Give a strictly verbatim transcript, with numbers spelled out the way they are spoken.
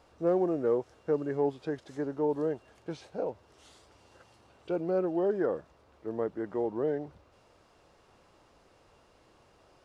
And I want to know how many holes it takes to get a gold ring. Because hell, doesn't matter where you are, there might be a gold ring.